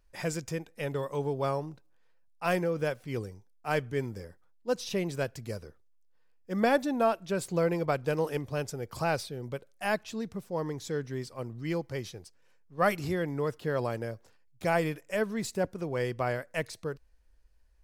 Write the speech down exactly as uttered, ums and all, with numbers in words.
hesitant and or overwhelmed? I know that feeling. I've been there. Let's change that together. Imagine not just learning about dental implants in a classroom, but actually performing surgeries on real patients right here in North Carolina, guided every step of the way by our expert